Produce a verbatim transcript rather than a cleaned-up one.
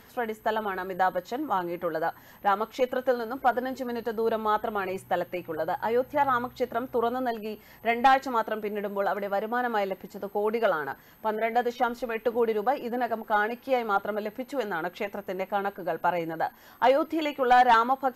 അടി സ്ഥലമാണ് അമിതാഭ് ബച്ചൻ വാങ്ങിയിട്ടുള്ളത്. രാമക്ഷേത്രത്തിൽ നിന്നും പതിനഞ്ച് മിനിറ്റ് ദൂരം മാത്രമാണ് ഈ സ്ഥലത്തേക്കുള്ളത്. അയോധ്യ രാമക്ഷേത്രം തുറന്നു നൽകി രണ്ടാഴ്ച മാത്രം പിന്നിടുമ്പോൾ അവിടെ വരുമാനമായി ലഭിച്ചത് കോടികളാണ്. പന്ത്രണ്ട് ദശാംശം എട്ട് കോടി രൂപ ഇതിനകം കാണിക്കയായി മാത്രം ലഭിച്ചു എന്നാണ് ക്ഷേത്രത്തിന്റെ കണക്കുകൾ പറയുന്നത്. അയോധ്യയിലേക്കുള്ള രാമഭക്തി